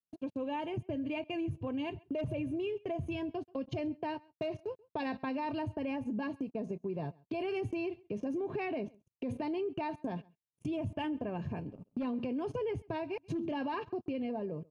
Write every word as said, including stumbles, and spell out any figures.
nuestros hogares tendría que disponer de seis mil trescientos ochenta pesos para pagar las tareas básicas de cuidado. Quiere decir que esas mujeres que están en casa sí están trabajando. Y aunque no se les pague, su trabajo tiene valor.